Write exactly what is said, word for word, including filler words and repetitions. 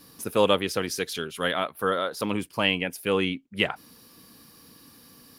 the Philadelphia seventy-sixers, right? Uh, for uh, someone who's playing against Philly, yeah.